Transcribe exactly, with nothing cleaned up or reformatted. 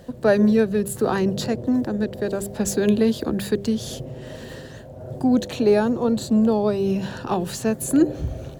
Bei mir willst du einchecken, damit wir das persönlich und für dich gut klären und neu aufsetzen.